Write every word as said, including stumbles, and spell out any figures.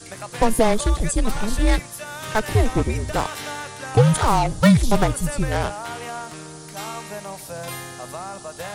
放在生产线的旁边，他困惑地问道：“工厂为什么买机器人？”